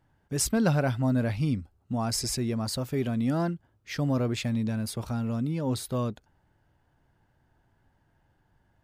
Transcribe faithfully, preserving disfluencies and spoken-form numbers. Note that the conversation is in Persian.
بسم الله الرحمن الرحیم. مؤسسه مصاف ایرانیان شما را به شنیدن سخنرانی استاد